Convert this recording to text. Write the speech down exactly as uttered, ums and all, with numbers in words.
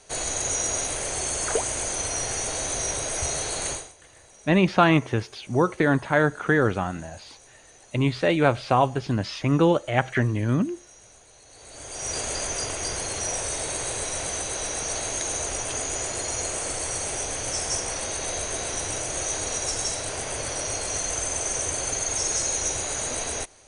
Many scientists work their entire careers on this, and you say you have solved this in a single afternoon?